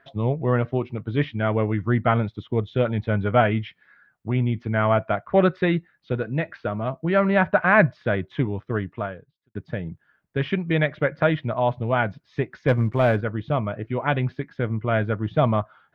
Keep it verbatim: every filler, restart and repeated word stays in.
Arsenal, we're in a fortunate position now where we've rebalanced the squad, certainly in terms of age. We need to now add that quality so that next summer we only have to add, say, two or three players to the team. There shouldn't be an expectation that Arsenal adds six, seven players every summer. If you're adding six, seven players every summer,